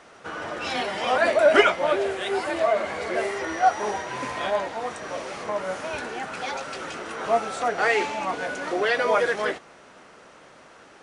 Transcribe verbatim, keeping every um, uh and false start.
Hey, the winner will get a